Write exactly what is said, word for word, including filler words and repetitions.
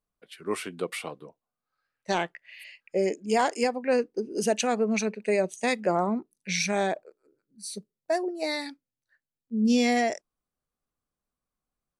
ruszyć do przodu. Tak. Ja, ja w ogóle zaczęłabym może tutaj od tego, że zupełnie nie